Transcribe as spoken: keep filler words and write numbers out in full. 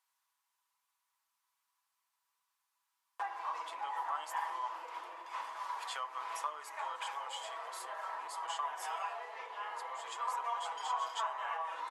Dzień dobry Państwu. Chciałbym całej społeczności osób niesłyszących złożyć najserdeczniejsze życzenia